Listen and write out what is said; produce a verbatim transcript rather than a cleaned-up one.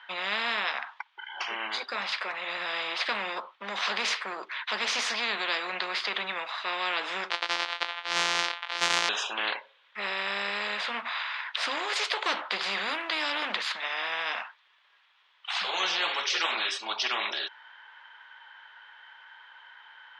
ろくじかんしか寝れない。しかももう激しく激しすぎるぐらい運動してるにもかかわらずですね。へえ、その掃除とかって自分でやるんですね。掃除はもちろんです、もちろんです。